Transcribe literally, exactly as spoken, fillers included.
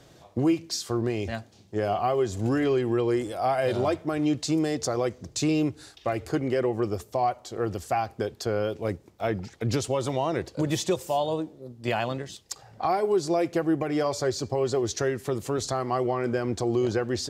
Weeks for me. Yeah. Yeah, I was really, really, I yeah. liked my new teammates, I liked the team, but I couldn't get over the thought or the fact that, uh, like, I just wasn't wanted. Would you still follow the Islanders? I was like everybody else, I suppose, that was traded for the first time. I wanted them to lose every single